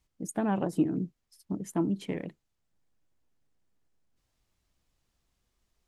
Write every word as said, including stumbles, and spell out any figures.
esta narración. Está muy chévere.